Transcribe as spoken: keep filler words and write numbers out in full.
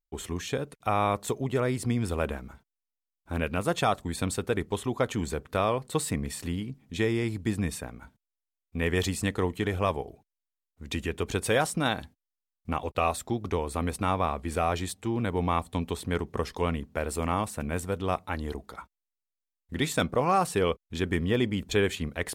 uslyšet a co udělají s mým vzhledem. Hned na začátku jsem se tedy posluchačů zeptal, co si myslí, že je jejich biznisem. Nevěřícně kroutili hlavou. Vždyť je to přece jasné. Na otázku, kdo zaměstnává vizážistu nebo má v tomto směru proškolený personál, se nezvedla ani ruka. Když jsem prohlásil, že by měli být především experti,